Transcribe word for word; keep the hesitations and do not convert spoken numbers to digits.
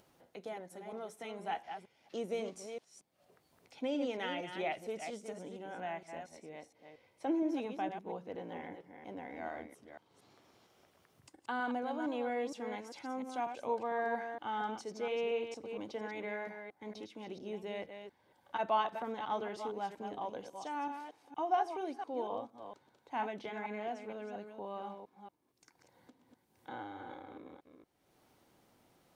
again, it's like one of those things that isn't Canadianized yet, so it just doesn't, you don't have access to it. Sometimes you can find people with it in their in their yards. Um, my lovely neighbors from next town stopped over um, today to look at my generator and teach me how to use it. I bought from the elders who left me all their stuff. Oh, that's really cool to have a generator. That's really, really cool. Um,